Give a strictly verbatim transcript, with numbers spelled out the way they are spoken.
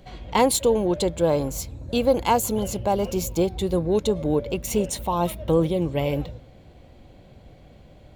and stormwater drains, even as the municipality's debt to the Water Board exceeds five billion rand.